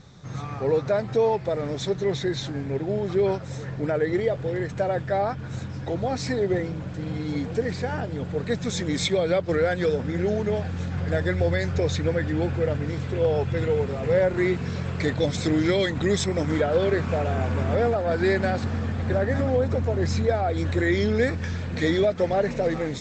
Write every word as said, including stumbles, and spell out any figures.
Por lo tanto, para nosotros es un orgullo, una alegría poder estar acá, como hace veintitrés años, porque esto se inició allá por el año dos mil uno, en aquel momento, si no me equivoco, era ministro Pedro Bordaberry, que construyó incluso unos miradores para, para ver las ballenas. En aquel momento parecía increíble que iba a tomar esta dimensión.